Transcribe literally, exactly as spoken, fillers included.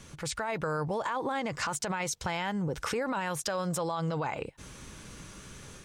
Prescriber will outline a customized plan with clear milestones along the way.